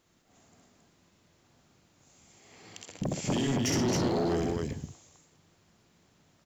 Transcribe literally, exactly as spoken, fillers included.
фильм чужой